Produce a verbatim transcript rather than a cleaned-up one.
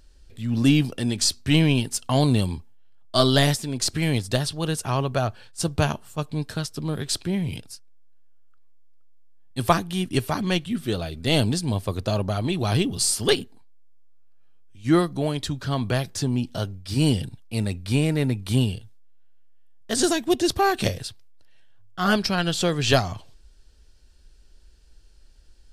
You leave an experience on them, a lasting experience. That's what it's all about. It's about fucking customer experience. If I give, if I make you feel like, damn, this motherfucker thought about me while he was asleep, you're going to come back to me again and again and again. It's just like with this podcast. I'm trying to service y'all.